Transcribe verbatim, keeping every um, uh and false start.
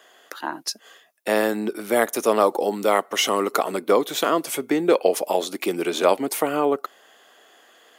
praten. En werkt het dan ook om daar persoonlijke anekdotes aan te verbinden? Of als de kinderen zelf met verhalen...